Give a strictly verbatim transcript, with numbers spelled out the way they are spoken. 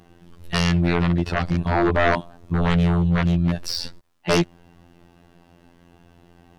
and we are going to be talking all about millennial money myths. Hey!